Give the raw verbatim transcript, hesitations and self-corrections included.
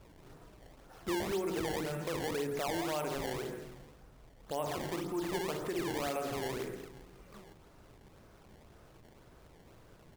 பெரியோர்களே, நண்பர்களே, தாய்மார்களே, பாசத்திற்குரிய பத்திரிகையாளர்களே,